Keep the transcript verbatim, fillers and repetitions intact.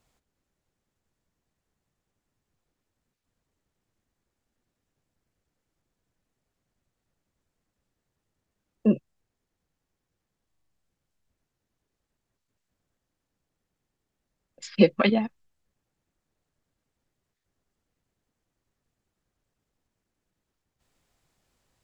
Cebolla.